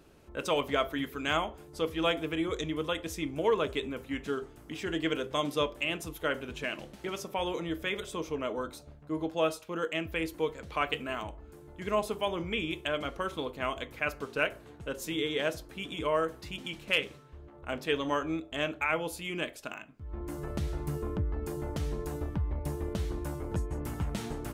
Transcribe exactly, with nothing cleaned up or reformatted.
That's all we've got for you for now. So if you like the video and you would like to see more like it in the future, be sure to give it a thumbs up and subscribe to the channel. Give us a follow on your favorite social networks, Google plus, Twitter, and Facebook at Pocket Now. You can also follow me at my personal account at CasperTek, that's C A S P E R T E K. I'm Taylor Martin, and I will see you next time.